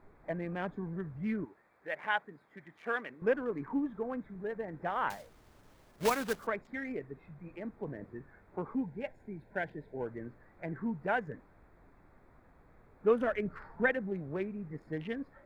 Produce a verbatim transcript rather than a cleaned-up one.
and the amount of review that happens to determine literally who's going to live and die. What are the criteria that should be implemented for who gets these precious organs and who doesn't? Those are incredibly weighty decisions